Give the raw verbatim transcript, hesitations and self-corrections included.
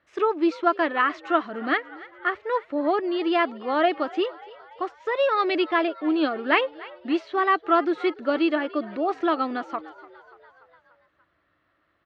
तेस्रो विश्वका राष्ट्रहरूमा आफ्नो फोहोर निर्यात गरेपछि कसरी अमेरिकाले उनीहरूलाई विश्वलाई प्रदूषित गरिरहेको दोष लगाउन सक्छ?